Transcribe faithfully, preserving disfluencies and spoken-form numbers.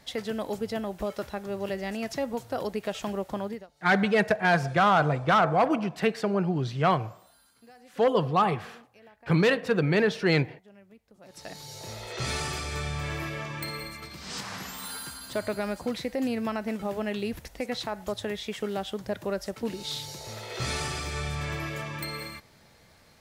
সেজন্য অভিযান অব্যাহত থাকবে বলে জানিয়েছে ভোক্তা অধিকার সংরক্ষণ অধিদপ্তর। I began to ask God, like, God, why would you take someone who was young, full of life, committed to the ministry and মৃত্যু হয়েছে। চট্টগ্রামে খুলশীতে নির্মাণাধীন ভবনের লিফট থেকে সাত বছরের শিশুর লাশ উদ্ধার করেছে পুলিশ।